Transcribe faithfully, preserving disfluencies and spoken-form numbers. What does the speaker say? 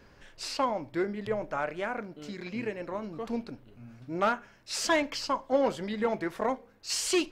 cent deux millions d'ariary ny tirelire ny androany ny tontony na cinq cent onze millions de francs si